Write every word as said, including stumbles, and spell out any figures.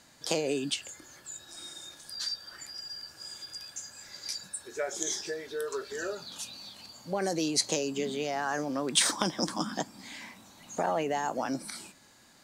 cage. Is that this cage over here? One of these cages, yeah. I don't know which one it was. Probably that one.